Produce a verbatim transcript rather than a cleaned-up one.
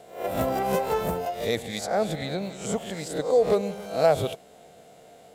Heeft u iets aan te bieden, zoekt u iets te kopen, laat het